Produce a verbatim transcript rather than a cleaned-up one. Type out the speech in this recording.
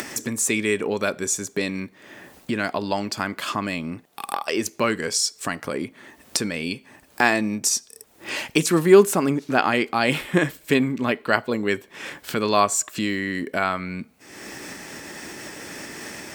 it's been seeded or that this has been, you know, a long time coming uh, is bogus, frankly, to me. And it's revealed something that I, I have been like grappling with for the last few, um,